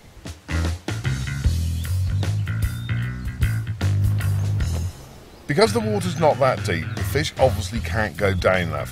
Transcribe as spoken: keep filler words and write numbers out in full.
Because the water's not that deep, the fish obviously can't go down that